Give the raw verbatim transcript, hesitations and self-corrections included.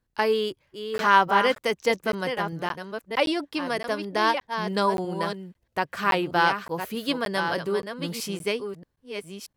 ꯑꯩ ꯈꯥ ꯚꯥꯔꯠꯇ ꯆꯠꯄ ꯃꯇꯝꯗ ꯑꯌꯨꯛꯀꯤ ꯃꯇꯝꯗ ꯅꯧꯅ ꯇꯛꯈꯥꯏꯕ ꯀꯣꯐꯤꯒꯤ ꯃꯅꯝ ꯑꯗꯨ ꯅꯨꯡꯁꯤꯖꯩ꯫